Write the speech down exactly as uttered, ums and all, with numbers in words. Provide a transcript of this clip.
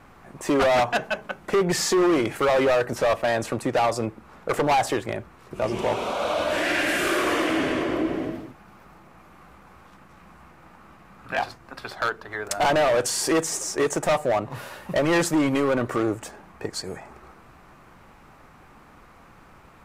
to uh, Pig Sooie for all you Arkansas fans from two thousand or from last year's game, twenty twelve. That yeah. just, that just hurt to hear that. I know it's it's it's a tough one. And here's the new and improved Pig Sooie.